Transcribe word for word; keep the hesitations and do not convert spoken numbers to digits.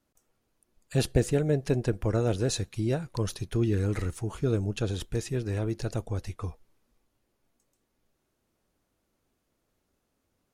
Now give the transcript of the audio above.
Especialmente en temporadas de sequía, constituye el refugio de muchas especies de hábitat acuático.